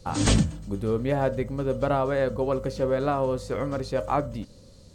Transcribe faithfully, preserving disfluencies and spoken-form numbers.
gudoomiyaha degmada Baraawe ee gobolka Shabeellaha Hoose Cumar Sheekh Cabdi